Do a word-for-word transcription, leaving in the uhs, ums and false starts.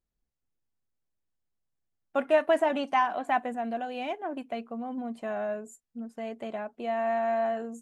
Porque pues ahorita, o sea, pensándolo bien, ahorita hay como muchas, no sé, terapias